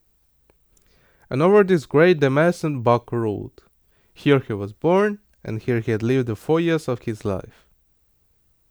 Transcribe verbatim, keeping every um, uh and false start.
And over this grate the mason Buck ruled. Here he was born, and here he had lived the four years of his life.